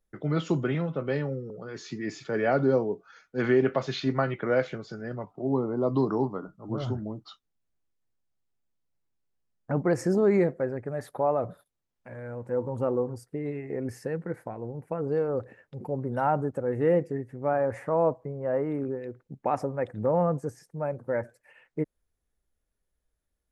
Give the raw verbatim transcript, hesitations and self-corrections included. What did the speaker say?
E com meu sobrinho também, um, esse, esse feriado, eu levei ele pra assistir Minecraft no cinema. Pô, ele adorou, velho. Eu gostou muito. Eu preciso ir, rapaz. Aqui na escola, é, eu tenho alguns alunos que eles sempre falam, vamos fazer um combinado entre a gente, a gente vai ao shopping, aí passa no McDonald's, assiste Minecraft.